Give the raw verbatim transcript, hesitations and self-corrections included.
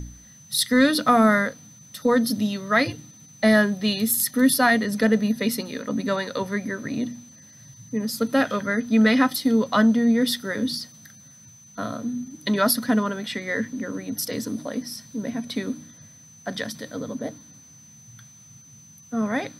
Screws are towards the right, and the screw side is going to be facing you. It'll be going over your reed. You're going to slip that over. You may have to undo your screws, um, and you also kind of want to make sure your, your reed stays in place. You may have to adjust it a little bit. Alright,